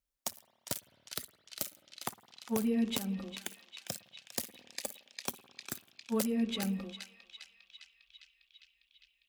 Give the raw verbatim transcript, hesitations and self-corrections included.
Audio Jungle. Audio Jungle.